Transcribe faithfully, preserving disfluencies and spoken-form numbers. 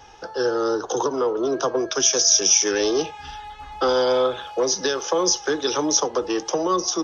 고급나 운영 타봉 토시스 주변이 어 once their France big hamsok but the Thomas